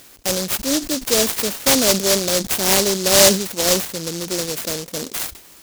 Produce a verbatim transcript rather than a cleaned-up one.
An instinctive gesture from Edwin made Charlie lower his voice in the middle of a sentence.